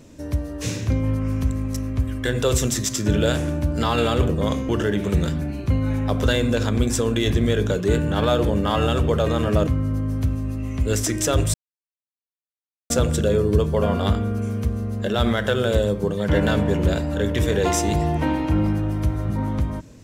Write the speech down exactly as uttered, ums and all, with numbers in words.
Ten thousand sixty த்ரீல நாலு நாள் போட்டோம் போட்டு ரெடி பண்ணுங்கள். அப்போ தான் இந்த ஹம்மிங் சவுண்டு எதுவுமே இருக்காது. நல்லாயிருக்கும். நாலு நாள் போட்டால் தான் நல்லாயிருக்கும். இந்த six arms six arms diode கூட போடணும்னா எல்லாம் மெட்டலில் போடுங்க. Ten ஆம்பியரில் rectifier IC.